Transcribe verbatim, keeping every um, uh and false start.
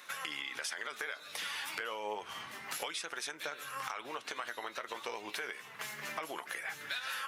y la sangre altera. Pero hoy se presentan algunos temas que comentar con todos ustedes. Algunos quedan.